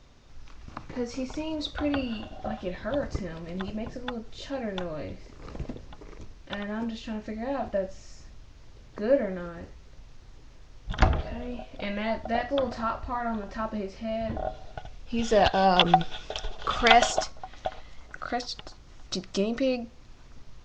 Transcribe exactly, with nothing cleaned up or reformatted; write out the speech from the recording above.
Because he seems pretty, like it hurts him, and he makes a little chutter noise. And I'm just trying to figure out if that's good or not. Okay, and that, that little top part on the top of his head, he's a um, crest, crest guinea pig